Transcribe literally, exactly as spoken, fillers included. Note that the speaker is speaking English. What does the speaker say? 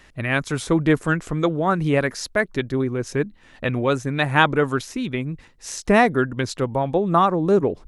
an answer so different from the one he had expected to elicit and was in the habit of receiving staggered Mister Bumble not a little.